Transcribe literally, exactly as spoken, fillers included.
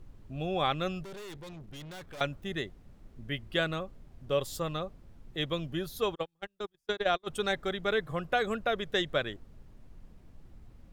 ମୁଁ ଆନନ୍ଦରେ ଏବଂ ବିନା କ୍ଳାନ୍ତିରେ ବିଜ୍ଞାନ, ଦର୍ଶନ ଏବଂ ବିଶ୍ୱବ୍ରହ୍ମାଣ୍ଡ ବିଷୟରେ ଆଲୋଚନା କରିବାରେ ଘଣ୍ଟା ଘଣ୍ଟା ବିତାଇପାରେ।